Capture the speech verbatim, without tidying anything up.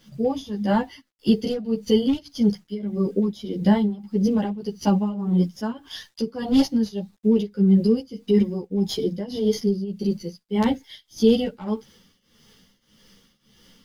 кожи, да, и требуется лифтинг в первую очередь, да, и необходимо работать с овалом лица, то, конечно же, порекомендуйте в первую очередь, даже если ей тридцать пять, серию Alt